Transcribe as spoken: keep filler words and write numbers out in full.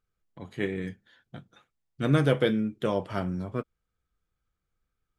โอเคงั้นน่าจะเป็นจอพังครับเพราะ